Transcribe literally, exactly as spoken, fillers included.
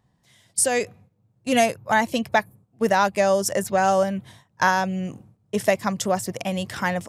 So, you know, when I think back with our girls as well, and um, if they come to us with any kind of